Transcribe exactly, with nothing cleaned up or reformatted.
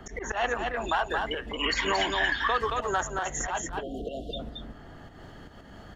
Se quiserem, não tenho nada. Isso não. Todo mundo nasce na cidade.